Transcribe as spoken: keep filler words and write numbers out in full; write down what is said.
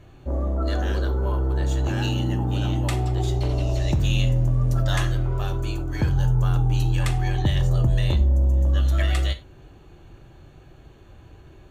Then when I walk with that shit again, then when I walk with that shit again, I thought I lived by being real, left by being young, real ass little man.